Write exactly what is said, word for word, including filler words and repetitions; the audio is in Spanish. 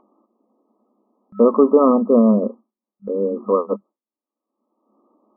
Creo que últimamente eh, sobre